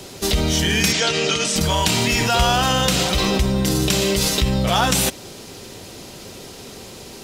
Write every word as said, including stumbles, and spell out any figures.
Chegando os convidados.